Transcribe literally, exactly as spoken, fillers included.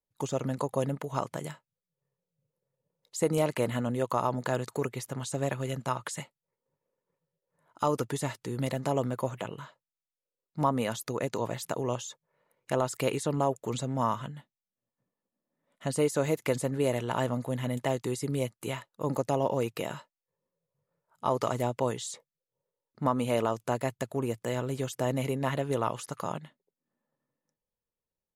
pikkusormen kokoinen puhaltaja. Sen jälkeen hän on joka aamu käynyt kurkistamassa verhojen taakse. Auto pysähtyy meidän talomme kohdalla. Mami astuu etuovesta ulos ja laskee ison laukkunsa maahan. Hän seisoo hetken sen vierellä aivan kuin hänen täytyisi miettiä, onko talo oikea. Auto ajaa pois. Mami heilauttaa kättä kuljettajalle, josta en ehdi nähdä vilaustakaan.